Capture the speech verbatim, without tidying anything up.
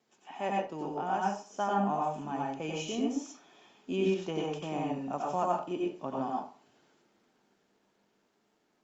had to ask some of my patients if they can afford it or not.